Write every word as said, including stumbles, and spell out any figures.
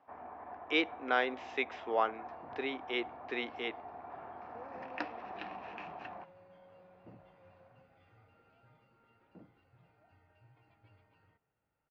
eight nine six one three eight three eight.